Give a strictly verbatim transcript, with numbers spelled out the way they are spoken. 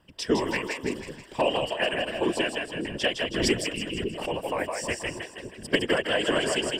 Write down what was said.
Two of H P, Paul Adam, Jose, and Jake Brzezinski qualified second. It's been a great day for A C C.